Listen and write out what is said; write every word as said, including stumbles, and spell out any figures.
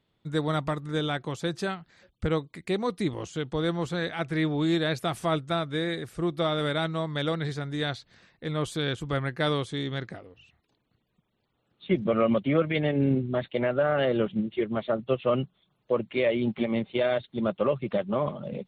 de buena parte de la cosecha, pero ¿qué motivos podemos atribuir a esta falta de fruta de verano, melones y sandías en los supermercados y mercados? Sí, por los motivos vienen más que nada, los inicios más altos son porque hay inclemencias climatológicas, ¿no? Eh,